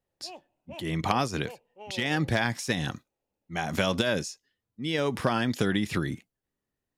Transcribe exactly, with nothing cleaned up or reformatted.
Game Positive, Jam Pack Sam, Matt Valdez, Neo Prime thirty-three,